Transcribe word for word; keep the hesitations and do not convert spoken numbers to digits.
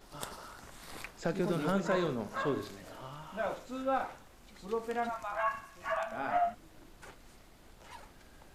先ほどの反作用の、そうですね。だから普通はプロペラが曲がってたら